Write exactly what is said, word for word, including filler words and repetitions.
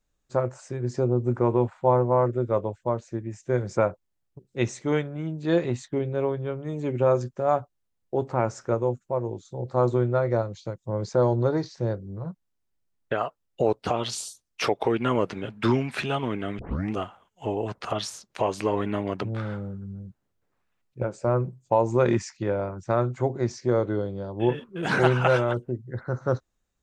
Uncharted serisi ya da The God of War vardı. God of War serisi de mesela eski oyun deyince, eski oyunları oynuyorum deyince birazcık daha o tarz God of War olsun. O tarz oyunlar gelmişler aklıma. Mesela onları hiç denedin mi? Ya o tarz çok oynamadım ya. Doom falan oynamıştım da o, o tarz fazla oynamadım. Hmm. Ya sen fazla eski ya. Sen çok eski arıyorsun ya. Bu oyunlar artık.